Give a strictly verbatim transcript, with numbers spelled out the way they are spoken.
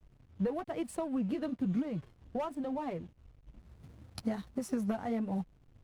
The water itself we give them to drink once in a while. Yeah, this is the I M O.